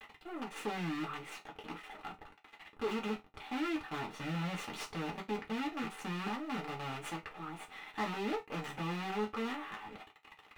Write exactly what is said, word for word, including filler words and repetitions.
That's a nice-looking Philip, but you'd look ten times nicer still if you'd even smell the ones or twice and look as though you were glad.